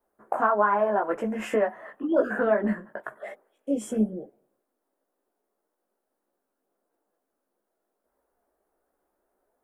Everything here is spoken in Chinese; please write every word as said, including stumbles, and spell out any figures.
夸歪了，我真的是乐呵呢。谢谢你。